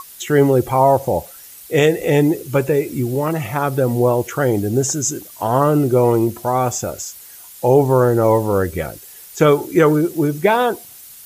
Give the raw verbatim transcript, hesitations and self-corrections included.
extremely powerful. And, and, but they, you want to have them well trained. And this is an ongoing process over and over again. So, you know, we, we've got